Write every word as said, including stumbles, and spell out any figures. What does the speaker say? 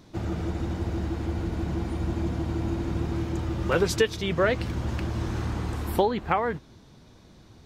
Leather stitched e-brake, fully powered